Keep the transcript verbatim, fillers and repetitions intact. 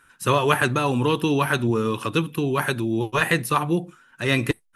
سواء واحد بقى ومراته، واحد وخطيبته، واحد وواحد صاحبه، ايا كان.